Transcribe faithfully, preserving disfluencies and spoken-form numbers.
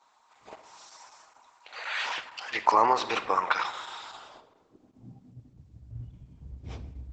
Реклама Сбербанка.